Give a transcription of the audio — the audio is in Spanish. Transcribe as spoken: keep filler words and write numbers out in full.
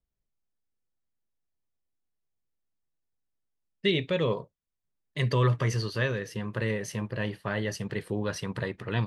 Sí, pero en todos los países sucede, siempre, siempre hay fallas, siempre hay fugas, siempre hay problemas.